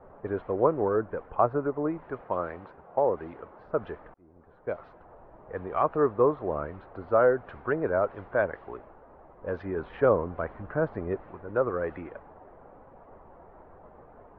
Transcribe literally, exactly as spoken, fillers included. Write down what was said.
It is the one word that positively defines the quality of the subject being discussed, and the author of those lines desired to bring it out emphatically, as he has shown by contrasting it with another idea.